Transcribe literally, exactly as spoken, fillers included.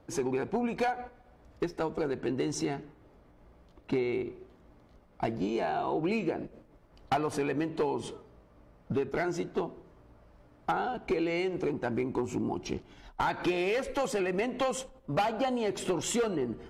Seguridad Pública, esta otra dependencia que allí obligan a los elementos de tránsito a que le entren también con su moche, a que estos elementos vayan y extorsionen,